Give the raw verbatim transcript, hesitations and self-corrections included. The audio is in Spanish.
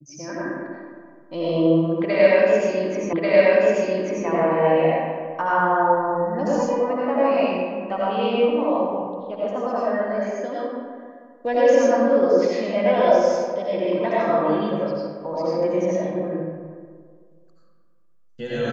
Eh, creo que sí, sí, creo que sí, sí la voy a ver. Ah, no sé, cuéntame también como, ya que estamos hablando de esto, ¿cuáles son tus géneros de película favoritos? O si no tienes alguno.